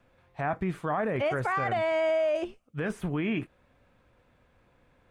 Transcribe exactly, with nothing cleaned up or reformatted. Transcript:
Happy Friday, it's Kristen. It's Friday! This week,